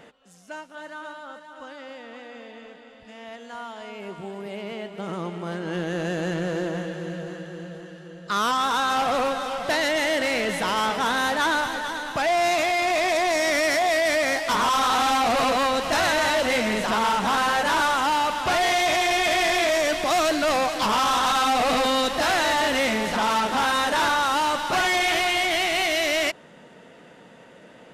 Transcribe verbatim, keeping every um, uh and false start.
ज़हरा पर फैलाए हुए दामन आओ तेरे ज़हरा पे आओ तेरे ज़हरा पे बोलो आओ तेरे ज़हरा